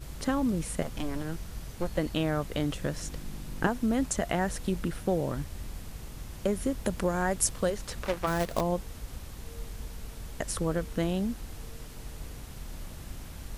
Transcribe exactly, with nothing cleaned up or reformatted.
"Tell me," said Anna, with an air of interest. "I've meant to ask you before. Is it the bride's place to provide all that sort of thing?"